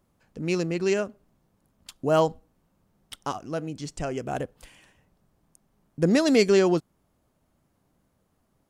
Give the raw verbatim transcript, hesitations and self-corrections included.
The Mille Miglia, well, uh, let me just tell you about it. The Mille Miglia was